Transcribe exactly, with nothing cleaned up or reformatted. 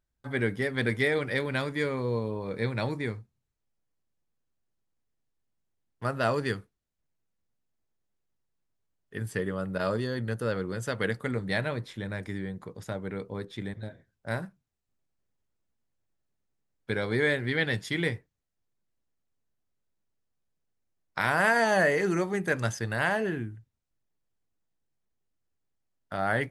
¿Pero qué? ¿Pero qué? ¿Un- ¿Es un audio? ¿Es un audio? Manda audio. En serio, manda audio y no te da vergüenza, pero es colombiana o es chilena que vive en, Co- o sea, pero o es chilena, ¿ah? Pero viven, viven en Chile. Ah, es grupo internacional. Ay,